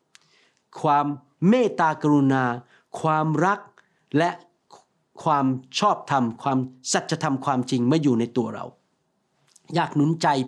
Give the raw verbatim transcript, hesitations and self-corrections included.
ความเมตตากรุณาความรักและความชอบธรรมความสัจธรรมความจริงมาอยู่ในตัวเราอยากหนุนใจ